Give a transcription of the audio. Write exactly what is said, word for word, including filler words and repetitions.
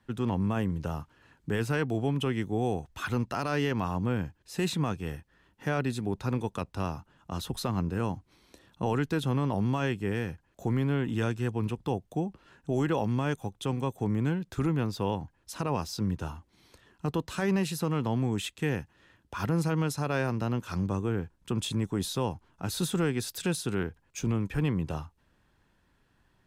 둔 엄마입니다. 매사에 모범적이고 바른 딸아이의 마음을 세심하게 헤아리지 못하는 것 같아 아, 속상한데요. 어릴 때 저는 엄마에게 고민을 이야기해 본 적도 없고 오히려 엄마의 걱정과 고민을 들으면서 살아왔습니다. 아, 또 타인의 시선을 너무 의식해 바른 삶을 살아야 한다는 강박을 좀 지니고 있어 아, 스스로에게 스트레스를 주는 편입니다.